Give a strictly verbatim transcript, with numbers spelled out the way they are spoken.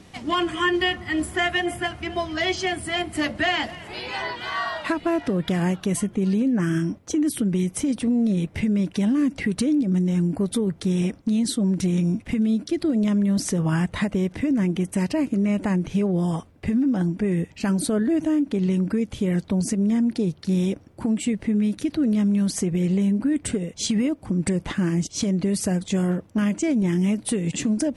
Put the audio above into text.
one hundred seven self-immolations in Tibet. 학바도 게스틸리 낭 진드숨베 체중이 페메겔라 투제님은 고조게 인숨진 페메기도 냠뉴스와 타데 표난게 자자기 내단티워 페메망부 장소르단게 랭귀티어 동심냠게게 공슈 페메기도 냠뉴스베 랭귀트 시외 콤드타 현대사절 나제냥의 주 중접